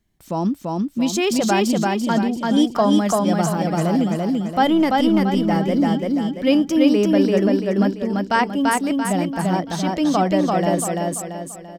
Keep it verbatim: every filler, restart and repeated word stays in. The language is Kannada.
ವಿಶೇಷವಾಗಿ ಅದು ಇ-ಕಾಮರ್ಸ್ ವ್ಯವಹಾರಗಳಲ್ಲಿ ಪರಿಣತಿ ಹೊಂದಿದ್ದಾದಲ್ಲಿ ಪ್ರಿಂಟಿಂಗ್ ಲೇಬಲ್ಗಳು ಮತ್ತು ಪ್ಯಾಕಿಂಗ್ ಸ್ಲಿಪ್ಗಳಂತಹ ಶಿಪ್ಪಿಂಗ್ ಆರ್ಡರ್ಗಳ